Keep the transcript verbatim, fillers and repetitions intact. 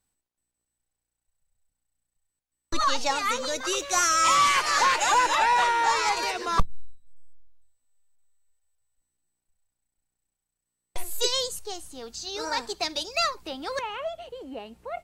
介绍整个这个。Você esqueceu de uma que também não tem o R e é importante.